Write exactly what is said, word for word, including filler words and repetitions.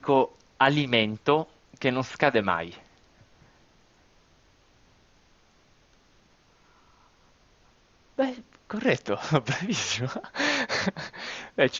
alimento che non scade mai. Beh, corretto, bravissimo. Beh,